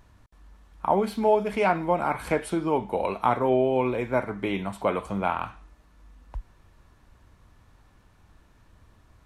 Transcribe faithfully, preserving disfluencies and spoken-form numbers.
A oes modd i chi anfon archeb swyddogol ar ôl ei dderbyn os gwelwch yn dda?